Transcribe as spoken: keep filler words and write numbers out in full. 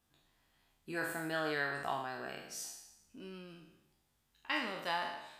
You are familiar with all my ways. Mm. I love that.